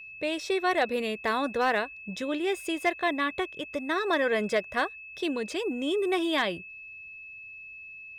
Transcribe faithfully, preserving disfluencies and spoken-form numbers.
पेशेवर अभिनेताओं द्वारा जूलियस सीज़र का नाटक इतना मनोरंजक था कि मुझे नींद नहीं आई।